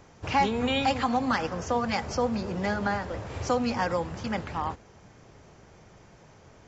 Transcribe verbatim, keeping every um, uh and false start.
แค่ไอ้คำว่าใหม่ของโซ่เนี่ยโซ่มีอินเนอร์มากเลยโซ่มีอารมณ์ที่มันเพราะ